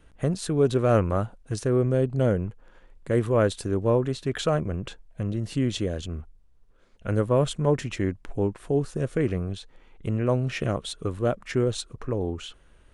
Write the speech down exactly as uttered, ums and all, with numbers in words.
Hence the words of Alma, as they were made known, gave rise to the wildest excitement and enthusiasm, and the vast multitude poured forth their feelings in long shouts of rapturous applause.